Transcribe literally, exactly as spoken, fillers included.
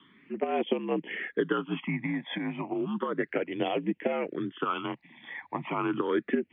war, sondern äh, dass sich die Diözese Rom war, der Kardinalvikar und seine, und seine Leute